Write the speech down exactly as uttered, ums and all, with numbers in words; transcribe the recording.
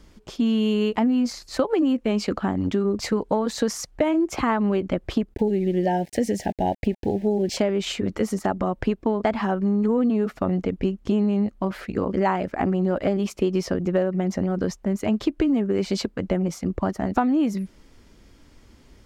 key. I mean, so many things you can do to also spend time with the people you love. This is about people who will cherish you. This is about people that have known you from the beginning of your life. I mean, your early stages of development and all those things. And keeping a relationship with them is important. Family is